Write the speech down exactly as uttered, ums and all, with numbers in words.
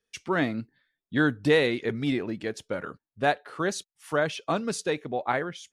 spring, your day immediately gets better. That crisp, fresh, unmistakable Irish